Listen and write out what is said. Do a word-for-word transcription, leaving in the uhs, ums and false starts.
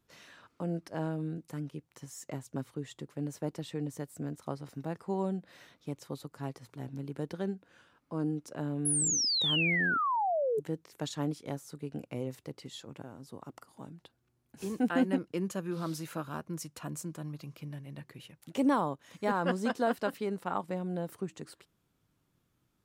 Und ähm, dann gibt es erstmal Frühstück. Wenn das Wetter schön ist, setzen wir uns raus auf den Balkon. Jetzt, wo es so kalt ist, bleiben wir lieber drin. Und ähm, dann wird wahrscheinlich erst so gegen elf der Tisch oder so abgeräumt. In einem Interview haben Sie verraten, Sie tanzen dann mit den Kindern in der Küche. Genau, ja, Musik läuft auf jeden Fall auch. Wir haben eine Frühstücksplaylist.